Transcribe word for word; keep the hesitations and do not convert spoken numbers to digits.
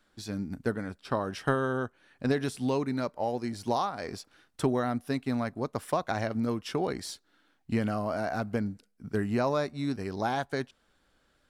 and they're going to charge her, and they're just loading up all these lies to where I'm thinking like, what the fuck? I have no choice. You know, I, I've been, they yell at you, they laugh at you.